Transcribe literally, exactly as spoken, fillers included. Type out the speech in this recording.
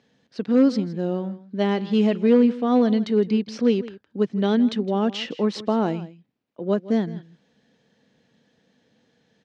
Supposing, though, that he had really fallen into a deep sleep, with none to watch or spy, what then?